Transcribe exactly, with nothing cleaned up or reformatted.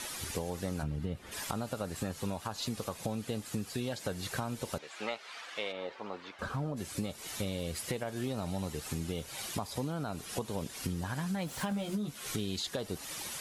当然なので、あなたがですね、その発信とかコンテンツに費やした時間とかですね、えー、その時間をですね、えー、捨てられるようなものですんで、まあ、そのようなことにならないために、えー、しっかりと